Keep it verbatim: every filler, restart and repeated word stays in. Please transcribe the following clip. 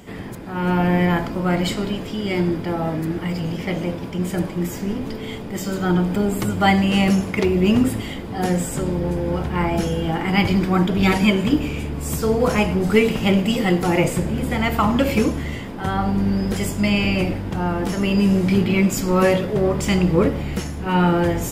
रात को बारिश हो रही थी and I really felt like eating something sweet. This was one of those one A M cravings. So I and I didn't want to be unhealthy, so I googled healthy halwa recipes and I found a few जिसमें the main ingredients were oats and गुड़.